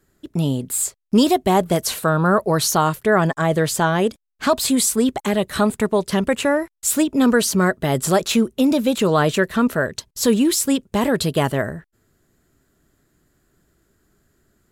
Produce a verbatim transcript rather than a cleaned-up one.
needs. Need a bed that's firmer or softer on either side? Helps you sleep at a comfortable temperature? Sleep Number Smart Beds let you individualize your comfort, so you sleep better together.